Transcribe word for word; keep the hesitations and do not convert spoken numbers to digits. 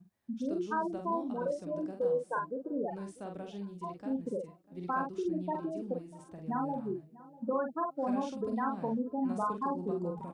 что Джонс давно обо всем догадался, но из соображений деликатности великодушно не бередил мои застарелые раны. Хорошо понимая, насколько глубоко